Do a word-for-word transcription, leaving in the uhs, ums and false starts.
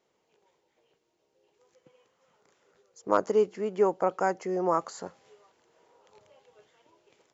смотреть видео про катю и макса